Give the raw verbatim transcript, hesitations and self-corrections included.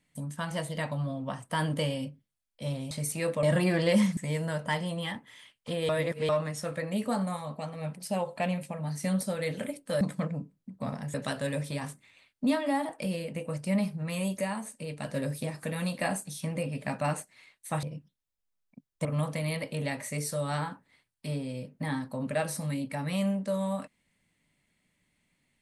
infancia era como bastante eh, fallecido por terrible, siguiendo esta línea. Eh, pero me sorprendí cuando, cuando me puse a buscar información sobre el resto de, por- de patologías. Ni hablar eh, de cuestiones médicas, eh, patologías crónicas y gente que capaz falle por no tener el acceso a, eh, nada, comprar su medicamento